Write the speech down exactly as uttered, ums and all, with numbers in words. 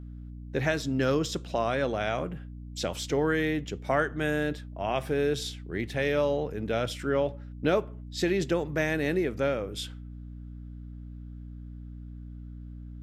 that has no supply allowed? Self-storage, apartment, office, retail, industrial. Nope, cities don't ban any of those.